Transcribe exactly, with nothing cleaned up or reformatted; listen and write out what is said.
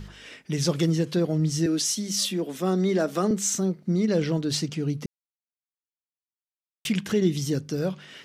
Les organisateurs ont misé aussi sur vingt mille à vingt-cinq mille agents de sécurité. Filtrer les visiteurs,